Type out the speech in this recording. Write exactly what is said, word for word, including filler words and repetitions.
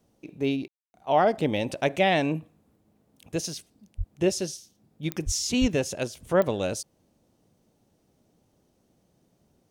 the argument, again, this is, this is, you could see this as frivolous.